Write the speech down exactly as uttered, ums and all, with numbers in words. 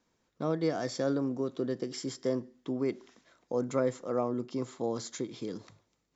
nowadays I seldom go to the taxi stand to wait or drive around looking for a street hail